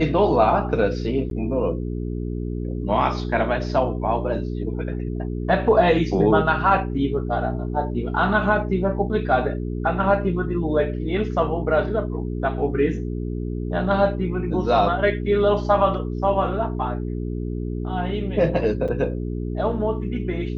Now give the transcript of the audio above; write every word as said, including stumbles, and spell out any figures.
idolatra, assim, como... Nossa, o cara vai salvar o Brasil. É, é isso mesmo, a narrativa, cara, a narrativa. A narrativa é complicada. A narrativa de Lula é que ele salvou o Brasil da, da pobreza, e a narrativa de Bolsonaro é que ele é o salvador, salvador da pátria. Aí, mesmo, é um monte de besta.